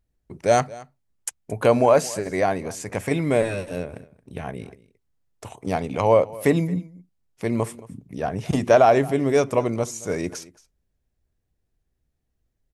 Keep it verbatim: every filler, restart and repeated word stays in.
وبتاع، وكان مؤثر يعني. بس كفيلم آه، يعني تخ- يعني اللي هو فيلم فيلم ف- يعني يتقال عليه فيلم كده تراب الماس يكسب.